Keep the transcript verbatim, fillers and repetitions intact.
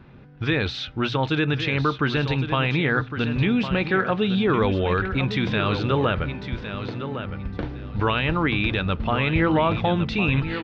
This resulted in the this Chamber presenting Pioneer the, the Newsmaker of the Year Award in two thousand eleven. Brian Reed and the Pioneer Log Home team